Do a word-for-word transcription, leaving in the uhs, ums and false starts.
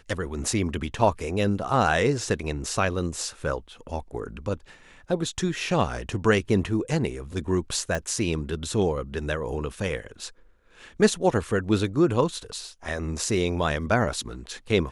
Everyone seemed to be talking, and I, sitting in silence, felt awkward, but I was too shy to break into any of the groups that seemed absorbed in their own affairs. Miss Waterford was a good hostess, and seeing my embarrassment, came